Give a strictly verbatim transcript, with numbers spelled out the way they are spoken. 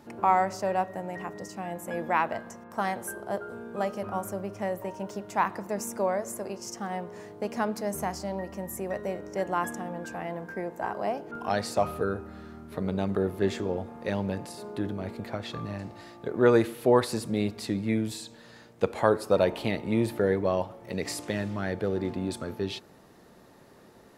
R showed up, then they'd have to try and say rabbit. Clients uh, like it also because they can keep track of their scores, so each time they come to a session we can see what they did last time and try and improve that way. I suffer from a number of visual ailments due to my concussion, and it really forces me to use the parts that I can't use very well and expand my ability to use my vision.